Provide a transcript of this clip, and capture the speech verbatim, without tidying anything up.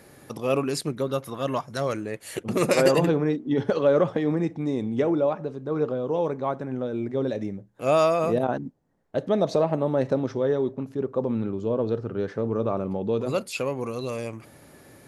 هتغيروا الاسم، الجوده هتتغير لوحدها ولا ايه؟ غيروها يومين غيروها يومين اتنين، جوله واحده في الدوري غيروها ورجعوها تاني للجوله القديمه. اه. يعني اتمنى بصراحه ان هم يهتموا شويه، ويكون في رقابه من الوزاره، وزاره الشباب والرياضه على الموضوع ده. وزاره الشباب والرياضه يعمل.